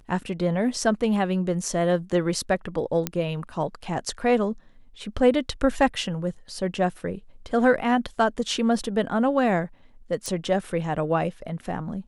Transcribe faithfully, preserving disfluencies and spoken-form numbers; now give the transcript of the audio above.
After dinner, something having been said of the respectable old game called Cat's Cradle, she played it to perfection with Sir Geoffrey, till her aunt thought that she must have been unaware that Sir Geoffrey had a wife and family.